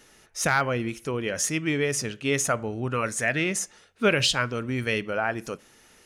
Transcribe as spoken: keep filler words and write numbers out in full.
Szávai Viktória színművész és G. Szabó Hunor zenész Vörös Sándor műveiből állított